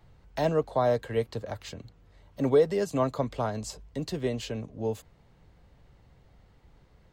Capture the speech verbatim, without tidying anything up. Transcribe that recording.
and require corrective action. And where there is non-compliance, intervention will